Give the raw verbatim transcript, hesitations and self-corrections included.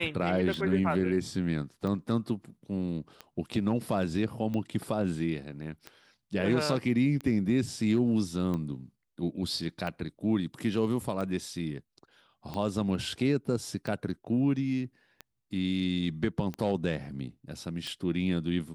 tem, traz tem no envelhecimento. Tanto, tanto com o que não fazer como o que fazer, né? E aí uhum. eu só queria entender se eu usando o, o Cicatricure, porque já ouviu falar desse Rosa Mosqueta, Cicatricure e Bepantol Derme, essa misturinha do